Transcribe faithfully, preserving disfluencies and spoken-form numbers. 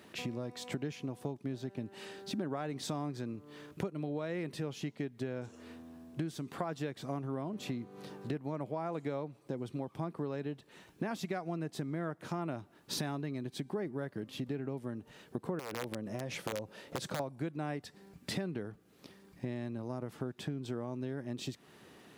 She likes traditional folk music, and she's been writing songs and putting them away until she could uh, do some projects on her own. She did one a while ago that was more punk related. Now she got one that's Americana sounding, and it's a great record. She did it over and recorded it over in Asheville. It's called Goodnight Tender, and a lot of her tunes are on there. And she's